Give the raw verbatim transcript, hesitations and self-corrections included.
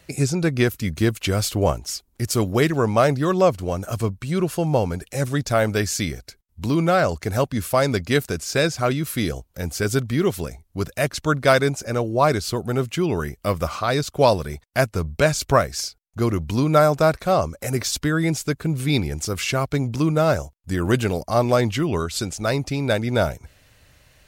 isn't a gift you give just once. It's a way to remind your loved one of a beautiful moment every time they see it. Blue Nile can help you find the gift that says how you feel and says it beautifully, with expert guidance and a wide assortment of jewelry of the highest quality at the best price. Go to Blue Nile dot com and experience the convenience of shopping Blue Nile, the original online jeweler since nineteen ninety-nine.